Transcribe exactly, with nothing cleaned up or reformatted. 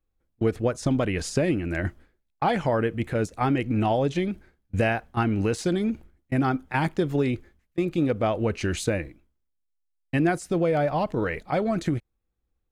with what somebody is saying in there. I heart it because I'm acknowledging that I'm listening and I'm actively thinking about what you're saying. And that's the way I operate. I want to